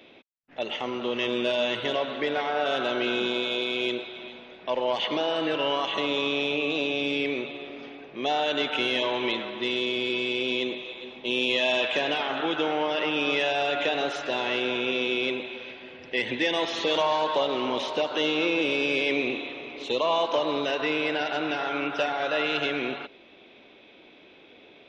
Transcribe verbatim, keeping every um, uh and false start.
الحمد لله رب العالمين الرحمن الرحيم مالك يوم الدين إياك نعبد وإياك نستعين اهدنا الصراط المستقيم صراط الذين أنعمت عليهم